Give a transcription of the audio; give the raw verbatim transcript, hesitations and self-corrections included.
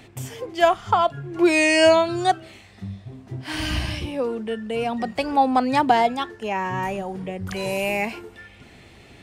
Jahat banget. Ya udah deh, yang penting momennya banyak ya. Ya udah deh.